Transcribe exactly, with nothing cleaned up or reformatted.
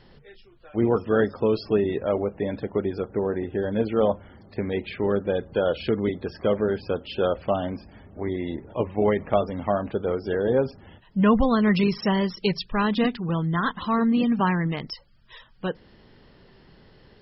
We work very closely uh, with the Antiquities Authority here in Israel to make sure that uh, should we discover such uh, finds, we avoid causing harm to those areas. Noble Energy says its project will not harm the environment, but